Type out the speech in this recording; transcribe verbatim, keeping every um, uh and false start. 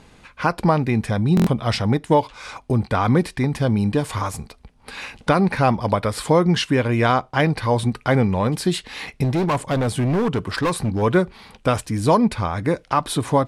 hat man den Termin von Aschermittwoch und damit den Termin der Phasend. Dann kam aber das folgenschwere Jahr tausendeinundneunzig, in dem auf einer Synode beschlossen wurde, dass die Sonntage ab sofort